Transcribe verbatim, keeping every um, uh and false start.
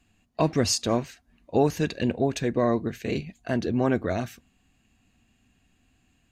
Obrastov authored an autobiography and a monograph